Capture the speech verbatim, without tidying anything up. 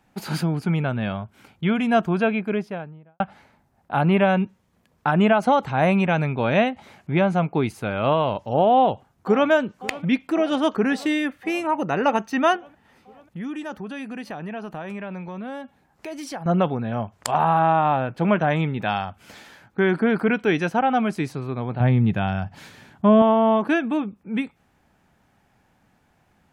없어서 웃음이 나네요. 유리나 도자기 그릇이 아니라 아니란 아니라서 다행이라는 거에 위안 삼고 있어요. 어, 그러면 미끄러져서 그릇이 휘잉 하고 날아갔지만 유리나 도자기 그릇이 아니라서 다행이라는 거는 깨지지 않았나 보네요. 와, 정말 다행입니다. 그, 그 그릇도 이제 살아남을 수 있어서 너무 다행입니다. 어, 그 뭐 미